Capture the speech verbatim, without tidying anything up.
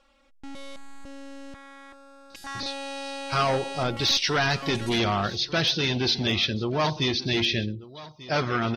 how uh, distracted we are, especially in this nation, the wealthiest nation ever on